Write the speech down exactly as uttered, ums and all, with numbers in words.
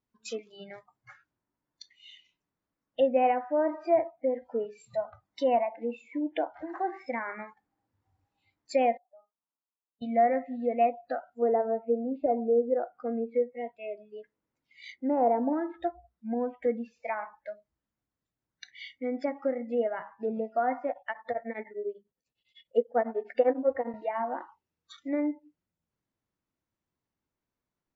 uccellino. Ed era forse per questo che era cresciuto un po' strano. Certo, il loro figlioletto volava felice e allegro come i suoi fratelli, ma era molto, molto distratto. Non si accorgeva delle cose attorno a lui e quando il tempo cambiava non